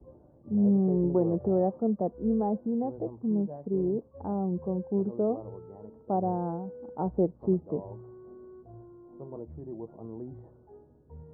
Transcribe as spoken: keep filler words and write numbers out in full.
Mm, bueno, te voy a contar. Imagínate que me inscribí a un concurso para hacer chistes.